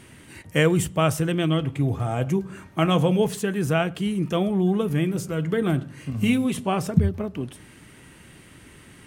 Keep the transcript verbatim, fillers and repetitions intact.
É, o espaço ele é menor do que o rádio, mas nós vamos oficializar que, então, o Lula vem na cidade de Uberlândia. Uhum. E o espaço é aberto para todos.